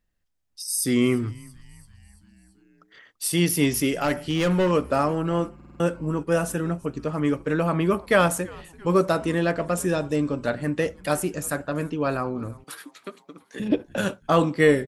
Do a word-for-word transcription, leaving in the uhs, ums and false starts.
Sí, sí, sí, sí. Aquí en Bogotá uno, uno puede hacer unos poquitos amigos, pero los amigos que hace, Bogotá tiene la capacidad de encontrar gente casi exactamente igual a uno. Aunque